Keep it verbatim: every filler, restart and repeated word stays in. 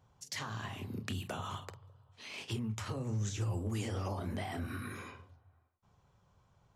Time, Bebop. Impose your will on them.